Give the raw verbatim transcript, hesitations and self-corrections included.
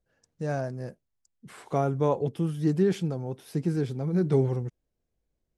Yani uf, galiba otuz yedi yaşında mı otuz sekiz yaşında mı ne doğurmuş.